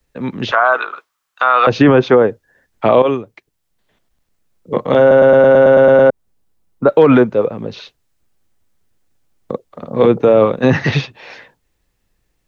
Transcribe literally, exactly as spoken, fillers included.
مش عارف. آه، غشيمة شوية. هقول لك. آه... لا، قول لي انت بقى، ماشي. هو ده.